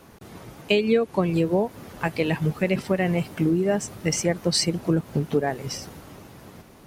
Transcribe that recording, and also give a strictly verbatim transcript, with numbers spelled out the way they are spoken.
Ello conllevó a que las mujeres fueran excluidas de ciertos círculos culturales.